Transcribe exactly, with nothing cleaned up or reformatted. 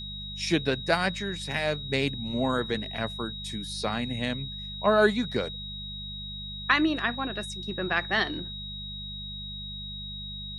Should the Dodgers have made more of an effort to sign him, or are you good? I mean, I wanted us to keep him back then.